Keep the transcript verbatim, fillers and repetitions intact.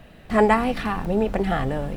ทานได้ค่ะไม่มีปัญหาเลย